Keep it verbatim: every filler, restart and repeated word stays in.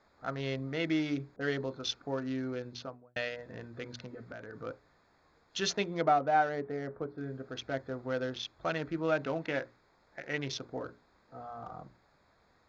I mean, maybe they're able to support you in some way and, and things can get better. But just thinking about that right there puts it into perspective where there's plenty of people that don't get any support. Um,